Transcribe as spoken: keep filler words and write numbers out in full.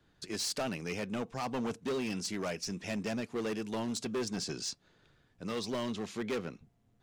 is stunning. They had no problem with billions, he writes, in pandemic-related loans to businesses. And those loans were forgiven.